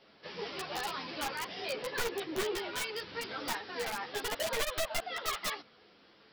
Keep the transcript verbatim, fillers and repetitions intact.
You're right.